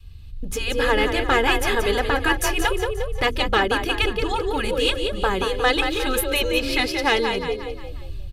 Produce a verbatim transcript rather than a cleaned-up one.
যে ভাড়াটে পাড়ায় ঝামেলা পাকাচ্ছিল তাকে বাড়ি থেকে দূর করে দিয়ে বাড়ির মালিক স্বস্তির নিঃশ্বাস ছাড়লেন।